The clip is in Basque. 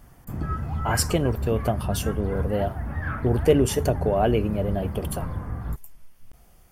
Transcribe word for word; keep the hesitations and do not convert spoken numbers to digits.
Azken urteotan jaso du, ordea, urte luzetako ahaleginaren aitortza.